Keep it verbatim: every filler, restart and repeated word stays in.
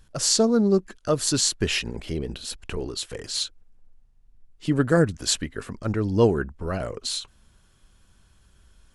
A sullen look of suspicion came into Spatola's face. He regarded the speaker from under lowered brows.